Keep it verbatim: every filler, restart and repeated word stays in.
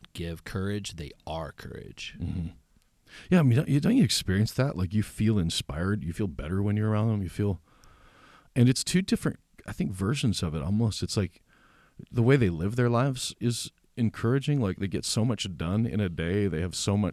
give courage, they are courage. Mm-hmm. Yeah, I mean, don't you, don't you experience that? Like, you feel inspired, you feel better when you're around them, you feel, and it's two different, I think, versions of it almost. It's like the way they live their lives is encouraging. Like, they get so much done in a day, they have so much